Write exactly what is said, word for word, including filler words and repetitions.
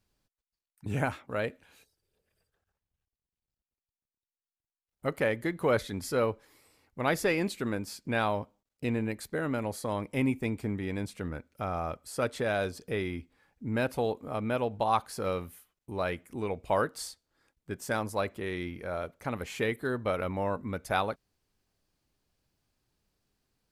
Yeah, right. Okay, good question. So when I say instruments, now in an experimental song, anything can be an instrument, uh, such as a metal a metal box of like little parts that sounds like a uh, kind of a shaker, but a more metallic.